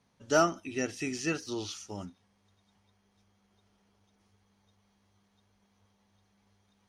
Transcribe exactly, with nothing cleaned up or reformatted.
Tɛedda gar Tegzirt d Uzeffun.